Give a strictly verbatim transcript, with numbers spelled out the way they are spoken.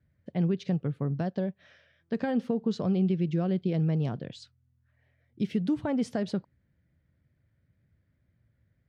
and which can perform better, the current focus on individuality, and many others. If you do find these types of